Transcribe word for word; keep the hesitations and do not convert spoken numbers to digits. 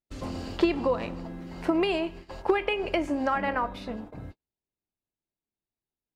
Keep going. For me, quitting is not an option.